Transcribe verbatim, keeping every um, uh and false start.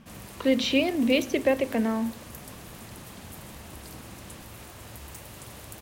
включи двести пятый канал